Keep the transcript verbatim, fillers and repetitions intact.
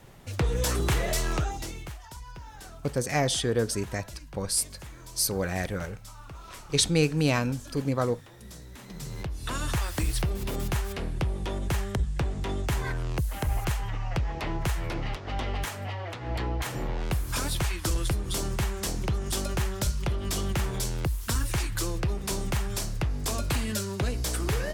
Ott az első rögzített poszt szól erről. És még milyen tudnivaló?